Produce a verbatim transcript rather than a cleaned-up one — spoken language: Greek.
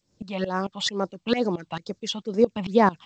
γελά από σηματοπλέγματα και πίσω του δύο παιδιά.